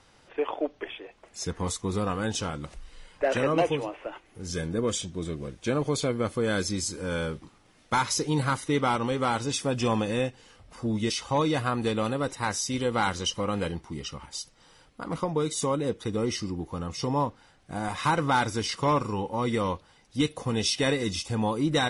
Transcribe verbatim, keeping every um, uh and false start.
خوب بشه. سپاسگزارم انشاءالله. جناب خود... زنده باشید بزرگوار. جناب خسروی وفای عزیز، بحث این هفته برنامه ورزش و جامعه پویش‌های همدلانه و تاثیر ورزشکاران در این پویش‌ها هست. من میخوام با یک سوال ابتدایی شروع بکنم. شما هر ورزشکار رو آیا یک کنشگر اجتماعی در